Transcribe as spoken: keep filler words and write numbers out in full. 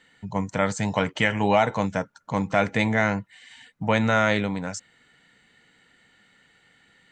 encontrarse en cualquier lugar con, ta- con tal tengan buena iluminación.